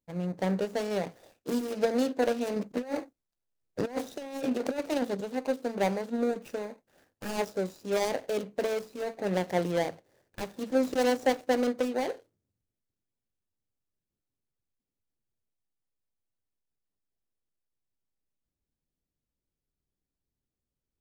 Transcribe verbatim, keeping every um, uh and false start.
Me encanta esa idea. Y Denis, por ejemplo, no sé, yo creo que nosotros acostumbramos mucho a asociar el precio con la calidad. ¿Aquí funciona exactamente igual?